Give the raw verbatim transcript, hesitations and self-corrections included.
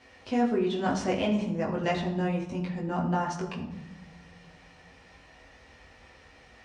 Careful you do not say anything that would let her know you think her not nice looking.